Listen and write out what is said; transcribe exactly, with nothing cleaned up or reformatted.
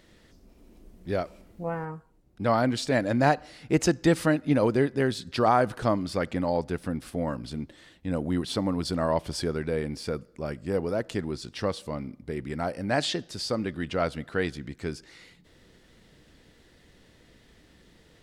Yeah. Wow. No, I understand. And that it's a different, you know, there, there's drive comes like in all different forms. And, you know, we were, someone was in our office the other day and said like, yeah, well, that kid was a trust fund baby. And I, and that shit to some degree drives me crazy because